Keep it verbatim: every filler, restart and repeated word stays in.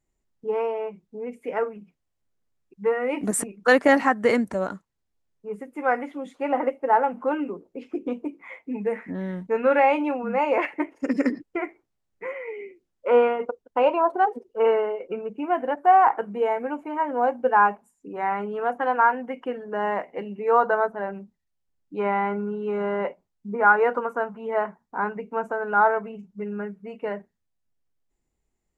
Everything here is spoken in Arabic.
ياه نفسي قوي، ده بس نفسي. هتفضلي كده لحد امتى بقى؟ يا ستي ما عنديش مشكلة، هلف العالم كله. ده امم. ده نور عيني ومنايا. آه، طب تخيلي مثلا آه، ان في مدرسة بيعملوا فيها المواد بالعكس، يعني مثلا عندك ال- الرياضة مثلا، يعني آه، بيعيطوا مثلا فيها، عندك مثلا العربي بالمزيكا.